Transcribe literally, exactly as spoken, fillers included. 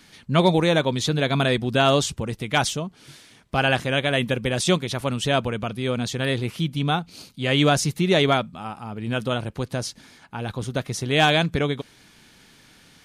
No concurría a la comisión de la Cámara de Diputados por este caso. Para la jerarca, la interpelación, que ya fue anunciada por el Partido Nacional, es legítima, y ahí va a asistir y ahí va a, a brindar todas las respuestas a las consultas que se le hagan, pero que